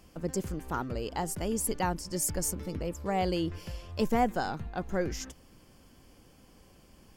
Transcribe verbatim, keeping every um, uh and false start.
of a different family as they sit down to discuss something they've rarely, if ever, approached.